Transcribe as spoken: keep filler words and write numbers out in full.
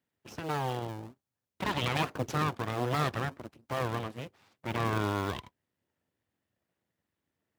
Eso no, creo que lo había escuchado por algún lado, tal vez por TikTok o algo así, pero